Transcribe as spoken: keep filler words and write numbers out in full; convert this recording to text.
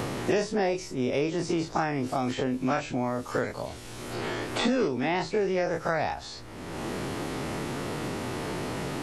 This makes the agency's planning function much more critical. Two, master the other crafts.